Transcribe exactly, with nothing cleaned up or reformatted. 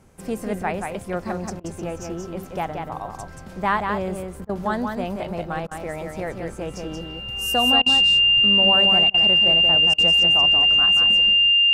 Piece of advice if you're coming to B C I T is get involved. That is the one thing that made my experience here at B C I T so much more than it could have been if I was just involved in the classroom.